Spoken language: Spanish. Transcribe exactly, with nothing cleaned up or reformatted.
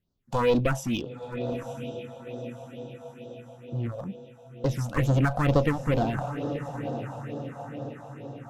todo el vacío. No, esa es, esa es la cuarta temporada.